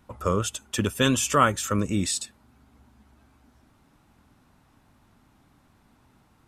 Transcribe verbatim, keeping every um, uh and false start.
Post to defend strikes from the east.